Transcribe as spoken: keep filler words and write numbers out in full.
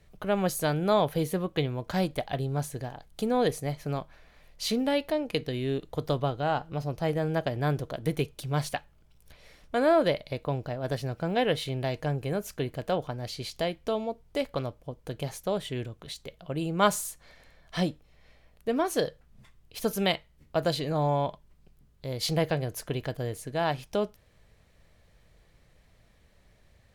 倉持さんの Facebook にも書いてありますが、昨日ですね、その信頼関係という言葉が、まあ、その対談の中で何度か出てきました。まあ、なので、え今回私の考える信頼関係の作り方をお話ししたいと思って、このポッドキャストを収録しております。はい。で、まず、一つ目、私の、えー、信頼関係の作り方ですが、一つ、